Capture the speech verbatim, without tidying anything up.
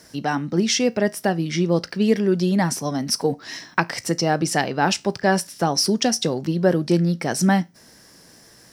vám bližšie predstaví život queer ľudí na Slovensku. Ak chcete, aby sa aj váš podcast stal súčasťou výberu denníka es em e,